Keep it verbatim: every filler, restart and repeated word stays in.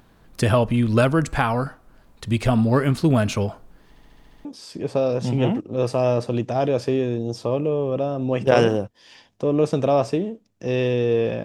to help you leverage power to become more influential. Sí, o sea, sin el- o sea, solitario, así, solo, ¿verdad? Modo Ya, ya, historia. ya. Todo lo centrado así. eh,